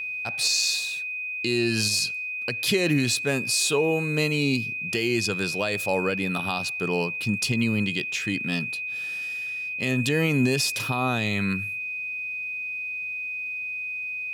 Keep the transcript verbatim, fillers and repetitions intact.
Apps is a kid who spent so many days of his life already in the hospital continuing to get treatment. And during this time,